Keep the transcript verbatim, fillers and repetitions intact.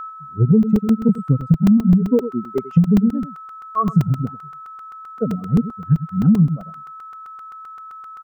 भोजन क्षेत्रको स्वच्छतामा भएको उपेक्षा देखेर असहज लाग्यो र मलाई त्यहाँ खान मन परेन।